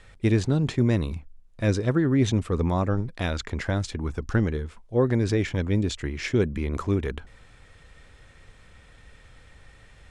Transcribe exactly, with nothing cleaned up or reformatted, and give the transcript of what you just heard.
It is none too many, as every reason for the modern, as contrasted with the primitive, organization of industry should be included.